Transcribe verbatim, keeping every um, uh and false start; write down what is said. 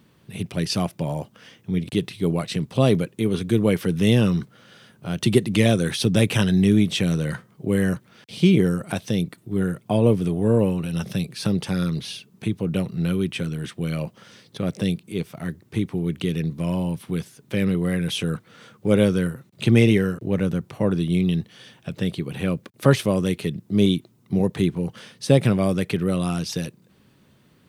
he'd play softball, and we'd get to go watch him play. But it was a good way for them uh, to get together, so they kind of knew each other. Where here, I think we're all over the world, and I think sometimes people don't know each other as well. So I think if our people would get involved with family awareness or what other committee or what other part of the union, I think it would help. First of all, they could meet more people. Second of all, they could realize that